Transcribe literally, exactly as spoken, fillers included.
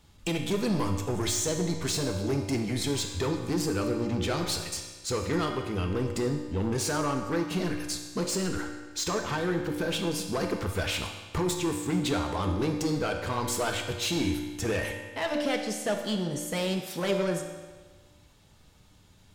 In a given month, over seventy percent of LinkedIn users don't visit other leading job sites. So if you're not looking on LinkedIn, you'll miss out on great candidates like Sandra. Start hiring professionals like a professional. Post your free job on linkedin.com slash achieve today. Ever catch yourself eating the same flavorless